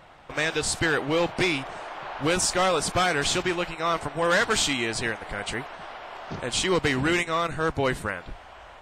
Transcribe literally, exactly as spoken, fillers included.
Amanda Spirit will be with Scarlet Spider. She'll be looking on from wherever she is here in the country, and she will be rooting on her boyfriend.